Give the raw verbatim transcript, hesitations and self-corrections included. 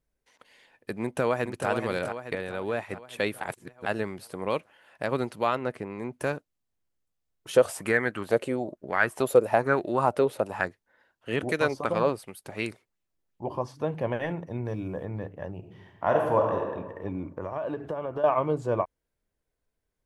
ان انت واحد بتتعلم ولا لا. يعني لو واحد شايف عايز تتعلم باستمرار، هياخد انطباع عنك ان انت شخص جامد وذكي و- وعايز توصل لحاجة وهتوصل لحاجة. غير كده انت وخاصة خلاص مستحيل. وخاصة كمان ان ال... ان يعني عارف هو ال- ال- العقل بتاعنا ده عامل زي